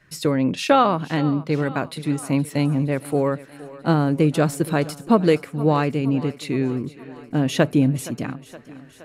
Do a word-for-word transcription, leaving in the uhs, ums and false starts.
restoring the Shah, and they were about to do the same thing, and therefore uh, they justified to the public why they needed to uh, shut the embassy down.